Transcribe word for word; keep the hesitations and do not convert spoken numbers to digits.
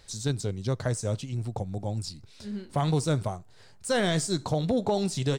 执政者，你就开始要去应付恐怖攻击，防不胜防。再来是恐怖攻击的